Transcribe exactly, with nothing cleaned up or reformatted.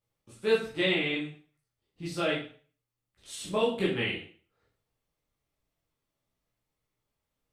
the fifth game, he's like smoking me.